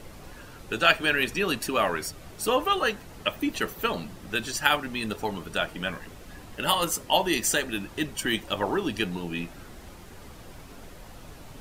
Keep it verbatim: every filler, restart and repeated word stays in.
The documentary is nearly two hours, so it felt like a feature film that just happened to be in the form of a documentary. It has all the excitement and intrigue of a really good movie,